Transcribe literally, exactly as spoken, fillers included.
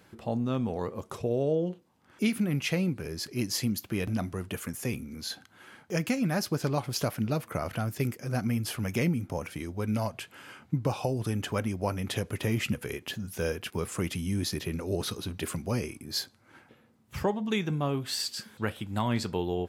upon them or a call? Even in chambers, it seems to be a number of different things. Again, as with a lot of stuff in Lovecraft, I think that means from a gaming point of view, we're not beholden to any one interpretation of it, that we're free to use it in all sorts of different ways. Probably the most recognisable or